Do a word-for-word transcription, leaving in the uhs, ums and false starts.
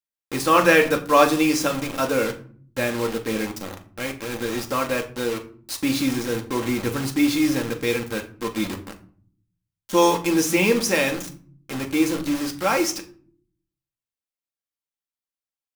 It's not that the progeny is something other than what the parents are, right? It's not that the species is a totally different species and the parents are totally different. So in the same sense, in the case of Jesus Christ,